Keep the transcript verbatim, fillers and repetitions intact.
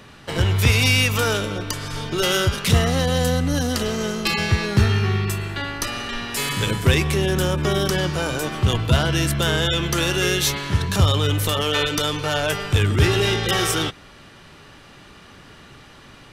And vive le Canada. They're breaking up an empire, nobody's buying British, calling for an umpire. It really isn't